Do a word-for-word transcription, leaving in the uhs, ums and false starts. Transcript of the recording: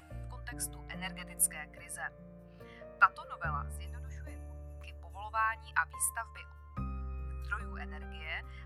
v kontextu energetické krize. Tato novela zjednodušuje podmínky povolování a výstavby zdrojů energie